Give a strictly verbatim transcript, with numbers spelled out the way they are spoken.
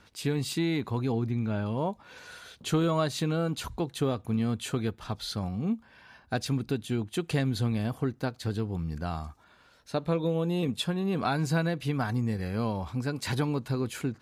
지현 씨 거기 어딘가요? 조영아 씨는 첫 곡 좋았군요. 추억의 팝송. 아침부터 쭉쭉 갬성에 홀딱 젖어봅니다. 사팔공오 님, 천희님 안산에 비 많이 내려요. 항상 자전거 타고 출,